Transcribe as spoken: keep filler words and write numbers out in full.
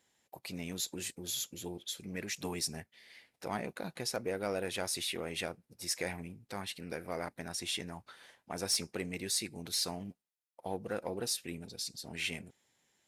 que nem os, os, os, os, os primeiros dois, né? Então aí eu quero saber, a galera já assistiu aí, já disse que é ruim, então acho que não deve valer a pena assistir não. Mas assim, o primeiro e o segundo são obra, obras-primas, assim, são gêmeos.